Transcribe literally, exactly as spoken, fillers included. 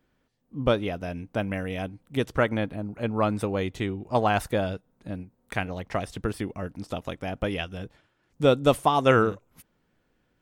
But yeah, then then Marianne gets pregnant and, and runs away to Alaska and kind of like tries to pursue art and stuff like that. But yeah, the the the father